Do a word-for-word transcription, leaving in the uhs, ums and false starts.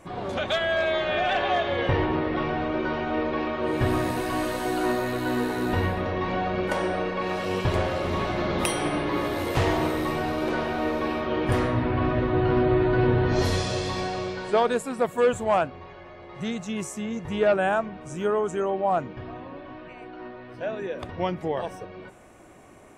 So this is the first one, D G C D L M zero zero one. Hell yeah. one four. Awesome.